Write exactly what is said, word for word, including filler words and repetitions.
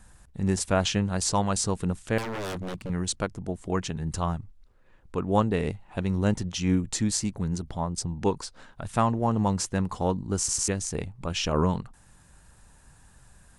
In this fashion, I saw myself in a fair way of making a respectable fortune in time. But one day, having lent a Jew two sequins upon some books, I found one amongst them called Les Essais by Charon.